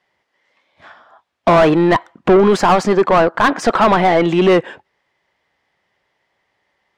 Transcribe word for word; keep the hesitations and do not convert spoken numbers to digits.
Og inden bonusafsnittet går i gang, så kommer her en lille